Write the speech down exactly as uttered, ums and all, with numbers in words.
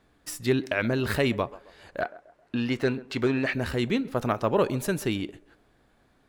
ديال الاعمال الخايبه اللي تيبانوا لنا حنا خايبين فتنعتبروه انسان سيء.